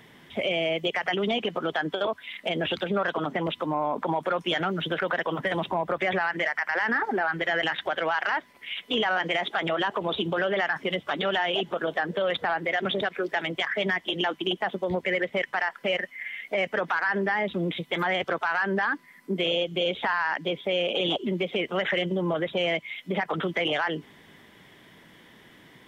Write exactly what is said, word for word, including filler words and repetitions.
eh, de Cataluña y que por lo tanto eh, nosotros no reconocemos como, como propia, ¿no? Nosotros lo que reconocemos como propia es la bandera catalana, la bandera de las cuatro barras y la bandera española como símbolo de la nación española, y por lo tanto esta bandera nos es absolutamente ajena. Quien la utiliza supongo que debe ser para hacer eh, propaganda, es un sistema de propaganda de, de, esa, de, ese, de ese referéndum o de, ese, de esa consulta ilegal.